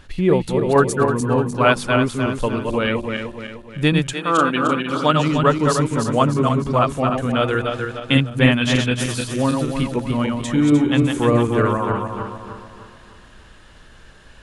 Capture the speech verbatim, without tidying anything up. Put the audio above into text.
peeled towards the remote glass roof of the public way. Then it turned and went plunging recklessly from one known platform to another and vanished in a swarm of people going to and fro thereon.